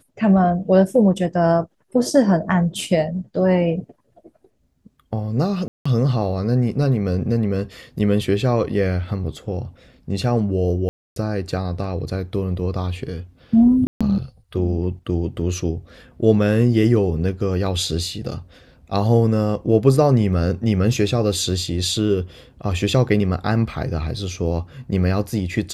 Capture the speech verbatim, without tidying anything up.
他们我的父母觉得不是很安全，对。哦，那很很好啊。那你那你们那你们你们学校也很不错。你像我我在加拿大，我在多伦多大学嗯读读读书，我们也有那个要实习的。然后呢，我不知道你们你们学校的实习是啊、学校给你们安排的，还是说你们要自己去找